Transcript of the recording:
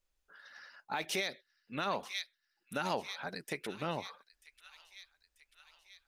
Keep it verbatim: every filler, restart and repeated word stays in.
I can't. No. I can't. No. I, I didn't take the no.